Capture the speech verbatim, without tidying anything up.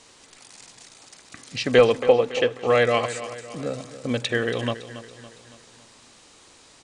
You should be able to pull a chip right off the, the material.